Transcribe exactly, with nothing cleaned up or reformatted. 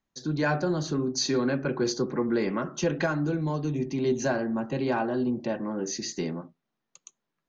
Studiata una soluzione per questo problema cercando il modo di utilizzare il materiale all'interno del sistema.